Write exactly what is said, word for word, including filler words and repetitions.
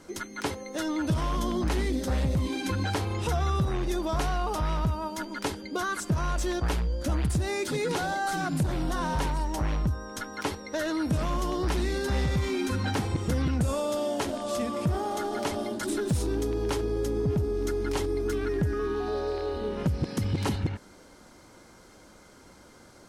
And only way, oh, you are my starship. Come take me up tonight. And don't be late. And don't you come too soon.